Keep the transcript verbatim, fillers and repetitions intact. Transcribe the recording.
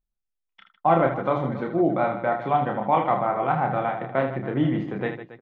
Arvete tasumise kuupäev peaks langema palgapäeva lähedale, et vältida viiviste tekkimist.